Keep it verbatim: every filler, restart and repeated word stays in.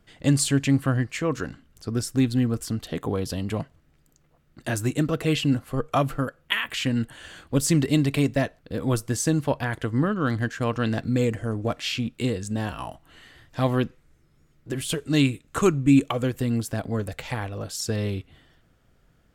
and searching for her children. So this leaves me with some takeaways, Angel. As the implication for, of her action would seem to indicate that it was the sinful act of murdering her children that made her what she is now. However, there certainly could be other things that were the catalyst, say